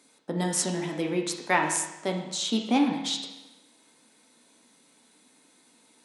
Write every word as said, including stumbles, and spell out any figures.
But no sooner had they reached the grass than she vanished.